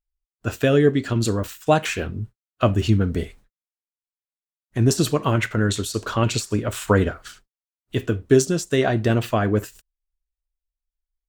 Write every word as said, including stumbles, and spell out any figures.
the failure becomes a reflection of the human being. And this is what entrepreneurs are subconsciously afraid of. If the business they identify with